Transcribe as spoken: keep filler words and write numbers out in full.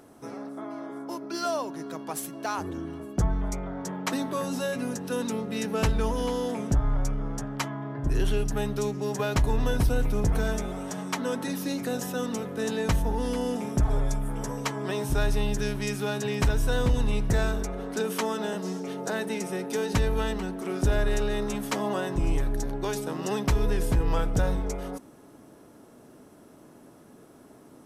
O blog é capacitado. Bem pausado, tô no bibalão. De repente o buba começa a tocar. Notificação no telefone. Mensagens de visualização única. Telefona-me a dizer que hoje vai me cruzar. Ele é ninfomaníaca, gosta muito de se matar.